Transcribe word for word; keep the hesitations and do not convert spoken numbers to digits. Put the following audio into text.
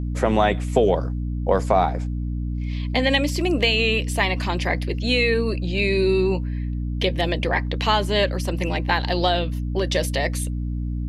from like four or five. And then I'm assuming they sign a contract with you, you give them a direct deposit or something like that. I love logistics.